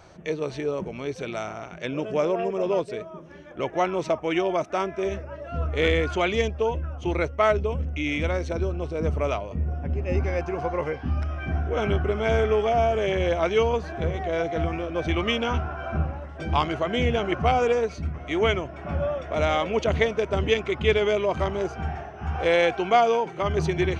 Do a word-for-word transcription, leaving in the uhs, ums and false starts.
Eso ha sido, como dice, la, el jugador número doce, lo cual nos apoyó bastante, eh, su aliento, su respaldo, y gracias a Dios no se ha defraudado. ¿A quién dedican el triunfo, profe? Bueno, en primer lugar, eh, a Dios, eh, que, que nos ilumina, a mi familia, a mis padres, y bueno, para mucha gente también que quiere verlo a James eh, tumbado, James sin dirigir.